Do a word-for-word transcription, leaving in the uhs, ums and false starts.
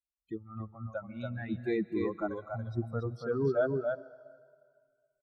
que uno no contamina y que todo carga como si fuera un celular.